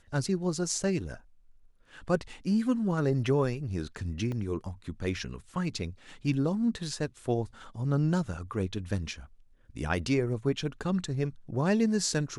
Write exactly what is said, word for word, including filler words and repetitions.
as he was a sailor. But even while enjoying his congenial occupation of fighting, he longed to set forth on another great adventure, the idea of which had come to him while in the central